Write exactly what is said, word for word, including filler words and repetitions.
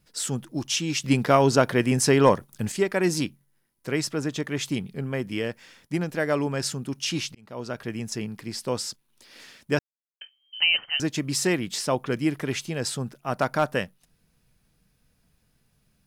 sunt uciși din cauza credinței lor. În fiecare zi, treisprezece creștini, în medie, din întreaga lume sunt uciși din cauza credinței în Hristos. De asemenea, zece biserici sau clădiri creștine sunt atacate.